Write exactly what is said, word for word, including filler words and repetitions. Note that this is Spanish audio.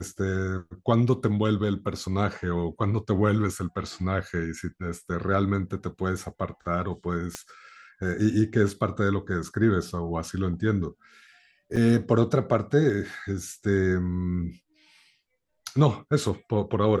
este, cuándo te envuelve el personaje o cuándo te vuelves el personaje y si este, realmente te puedes apartar o puedes, eh, y, y que es parte de lo que describes, o así lo entiendo. Eh, por otra parte, este, mm, no, eso, por, por ahora.